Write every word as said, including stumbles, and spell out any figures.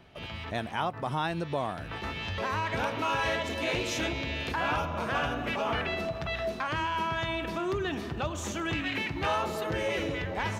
and Out Behind the Barn. I got my education out behind the barn. I ain't fooling, no siree, no siree. That's